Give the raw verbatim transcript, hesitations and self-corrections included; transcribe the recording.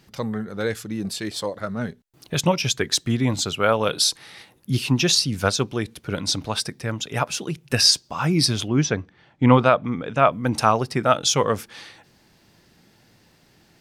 turn around to the referee and say, sort him out. It's not just experience as well, it's you can just see visibly, to put it in simplistic terms, he absolutely despises losing. You know, that that mentality, that sort of